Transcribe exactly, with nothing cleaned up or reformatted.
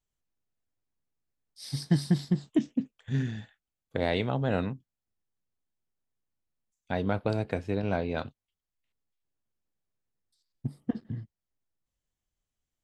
Pues ahí más o menos, ¿no? Hay más cosas que hacer en la vida.